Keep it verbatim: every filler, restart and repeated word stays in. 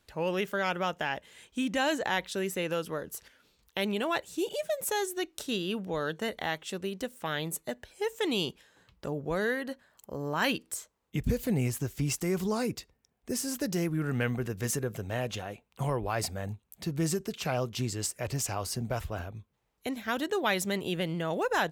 Totally forgot about that. He does actually say those words. And you know what? He even says the key word that actually defines Epiphany, the word light. Epiphany is the feast day of light. This is the day we remember the visit of the Magi, or wise men, to visit the child Jesus at his house in Bethlehem. And how did the wise men even know about